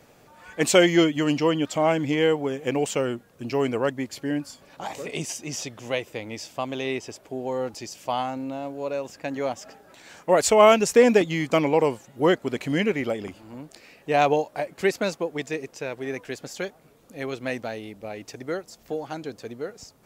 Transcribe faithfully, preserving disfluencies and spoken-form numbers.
And so you're, you're enjoying your time here and also enjoying the rugby experience? I, it's, it's a great thing. It's family, it's sports, it's fun. Uh, what else can you ask? All right, so I understand that you've done a lot of work with the community lately. Mm-hmm. Yeah, well, at Christmas, but we did, uh, we did a Christmas trip. It was made by, by teddy bears, four hundred teddy bears.